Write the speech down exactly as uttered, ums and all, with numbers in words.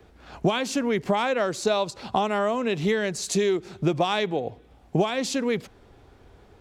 Why should we pride ourselves on our own adherence to the Bible? Why should we